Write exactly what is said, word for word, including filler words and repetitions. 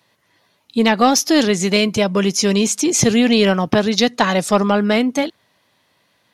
In agosto i residenti abolizionisti si riunirono per rigettare formalmente